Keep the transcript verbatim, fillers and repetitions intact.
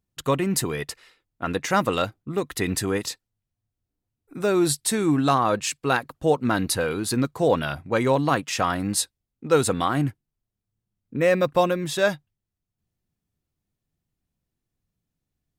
got into it, and the traveller looked into it. "Those two large black portmanteaus in the corner where your light shines, those are mine." "Name upon 'em, sir?"